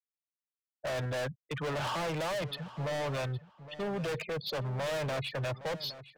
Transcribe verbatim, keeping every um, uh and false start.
and uh, it will highlight more than two decades of Mayan action efforts